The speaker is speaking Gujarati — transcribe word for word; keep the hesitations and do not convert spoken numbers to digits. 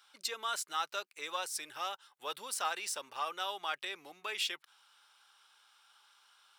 જેમાં સ્નાતક એવા સિન્હા વધુ સારી સંભાવનાઓ માટે મુંબઈ શિફ્ટ